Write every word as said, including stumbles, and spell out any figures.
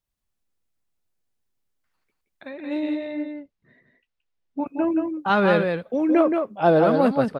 Eh, uno, a ver, a ver, uno, uno, a ver, vamos despacio.